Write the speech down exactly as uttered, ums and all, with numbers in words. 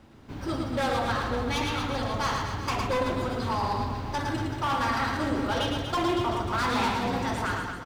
คือเดินลงมาคุณแม่ทักเลยว่าแบบแต่งตัวเหมือนคนท้องแต่คือตอนนั้นคือหนูก็รีบต้องรีบออกจากบ้านแล้วเพราะมันจะสั่น